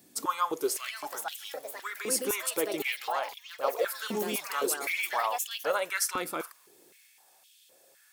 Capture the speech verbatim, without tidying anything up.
what's going on with this like open? We're basically expecting a play. Now, if the movie does really well, then I guess like five